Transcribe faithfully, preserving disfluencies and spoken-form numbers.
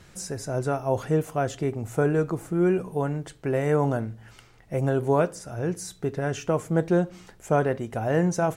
Es ist also auch hilfreich gegen Völlegefühl und Blähungen. Engelwurz als Bitterstoffmittel fördert die Gallensaft